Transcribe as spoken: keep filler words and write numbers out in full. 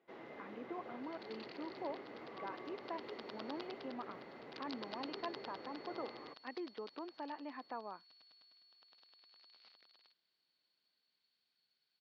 ᱟᱞᱮ ᱫᱚ ᱟᱢᱟᱜ ᱟᱹᱭᱠᱟᱹᱣ ᱠᱚ ᱜᱟᱹᱦᱤᱨ ᱥᱟᱹᱦᱤᱡ ᱜᱚᱱᱚᱝ ᱞᱮ ᱮᱢᱟᱜᱼᱟ ᱟᱨ ᱱᱚᱶᱟ ᱞᱮᱠᱟᱱ ᱥᱟᱛᱟᱢ ᱠᱚᱫᱚ ᱟᱹᱰᱤ ᱡᱚᱛᱚᱱ ᱥᱟᱞᱟᱜ ᱞᱮ ᱦᱟᱛᱟᱣᱟ ᱾